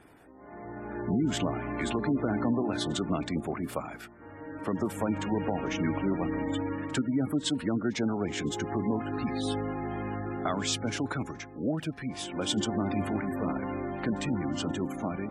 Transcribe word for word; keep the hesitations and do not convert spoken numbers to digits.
Newsline is looking back on the lessons of nineteen forty-five. From the fight to abolish nuclear weapons, to the efforts of younger generations to promote peace. Our special coverage, War to Peace, Lessons of nineteen forty-five, continues until Friday.